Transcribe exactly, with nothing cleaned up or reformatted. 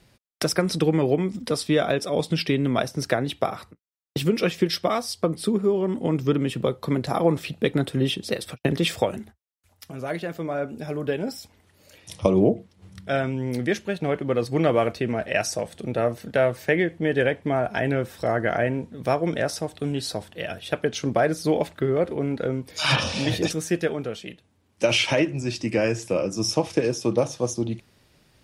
das Ganze drumherum, das wir als Außenstehende meistens gar nicht beachten. Ich wünsche euch viel Spaß beim Zuhören und würde mich über Kommentare und Feedback natürlich selbstverständlich freuen. Dann sage ich einfach mal Hallo Dennis. Hallo. Ähm, wir sprechen heute über das wunderbare Thema Airsoft und da, da fällt mir direkt mal eine Frage ein. Warum Airsoft und nicht Soft Air? Ich habe jetzt schon beides so oft gehört und ähm, mich interessiert der Unterschied. Da scheiden sich die Geister. Also Soft Air ist so das, was so die